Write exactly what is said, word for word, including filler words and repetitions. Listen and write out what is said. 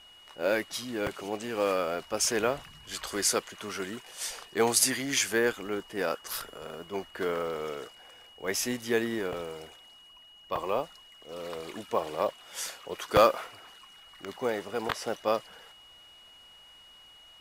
euh, qui, euh, comment dire, euh, passait là. J'ai trouvé ça plutôt joli. Et on se dirige vers le théâtre. Euh, donc, euh, on va essayer d'y aller euh, par là euh, ou par là. En tout cas, le coin est vraiment sympa.